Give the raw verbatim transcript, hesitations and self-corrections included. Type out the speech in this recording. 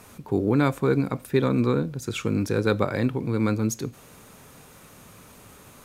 Corona-Folgen abfedern soll. Das ist schon sehr, sehr beeindruckend, wenn man sonst